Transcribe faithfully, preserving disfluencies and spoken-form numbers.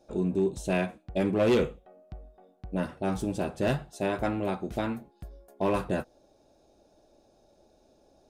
untuk save employer. Nah, langsung saja saya akan melakukan olah data.